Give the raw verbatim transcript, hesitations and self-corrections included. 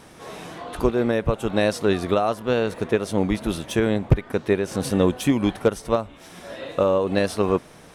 Tako da me je pač odneslo iz glasbe, s katero sem v bistvu začel in prek katere sem se naučil lutkarstva, odneslo v